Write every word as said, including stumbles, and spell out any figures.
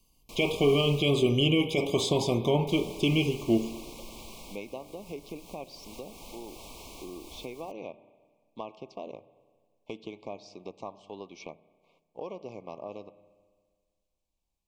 quatre-vingt-quinze mille quatre cent cinquante Temericourt. Meydanda heykelin karşısında bu şey var ya, market var ya, heykelin karşısında tam sola düşen. Orada hemen arada.